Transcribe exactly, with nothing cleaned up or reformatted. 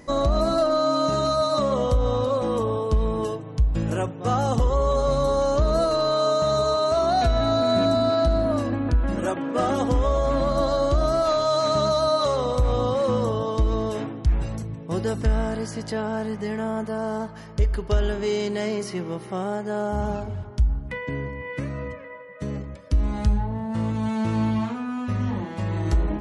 ओ रब्बा हो रब्बा हो ओदा प्यार सी चार दिना दा एक पल भी नहीं सी वफा दा